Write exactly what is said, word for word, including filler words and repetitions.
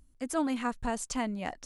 It's only half past ten yet.